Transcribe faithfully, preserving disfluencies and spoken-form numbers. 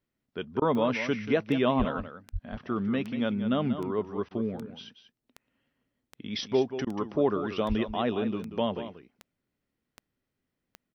that Burma should get the honor after making a number of reforms. He spoke to reporters on the island of Bali.